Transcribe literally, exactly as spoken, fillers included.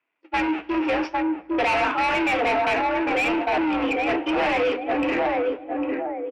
Yo trabajo en el departamento administrativo de